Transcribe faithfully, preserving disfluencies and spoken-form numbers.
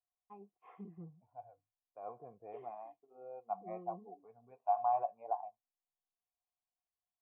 Hay. Tớ cũng thường thế mà, cứ nằm nghe xong Ừ. ngủ quên không biết sáng mai lại nghe lại.